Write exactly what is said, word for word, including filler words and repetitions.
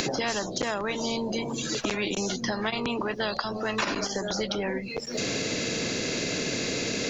byarabyawe n'indi ibi Indita Mining Whether a company is subsidiary